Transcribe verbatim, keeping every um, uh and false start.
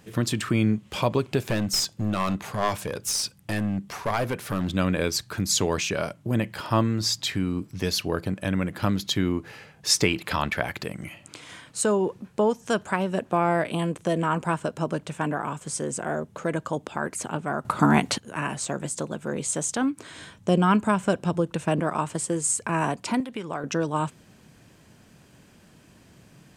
difference between public defense nonprofits and private firms known as consortia when it comes to this work and, and when it comes to state contracting? So both the private bar and the nonprofit public defender offices are critical parts of our current uh, service delivery system. The nonprofit public defender offices uh, tend to be larger law